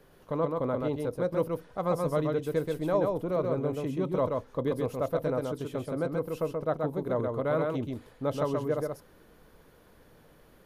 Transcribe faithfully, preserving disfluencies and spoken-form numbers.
Konopko na pięćset metrów awansowali do ćwierćfinałów, które odbędą się jutro. Kobiecą sztafetę na trzy tysiące metrów w short tracku wygrały Koreanki. Nasza łyżwiarska